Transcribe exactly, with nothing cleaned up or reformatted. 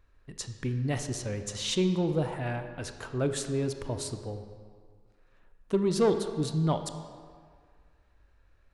it had been necessary to shingle the hair as closely as possible. The result was not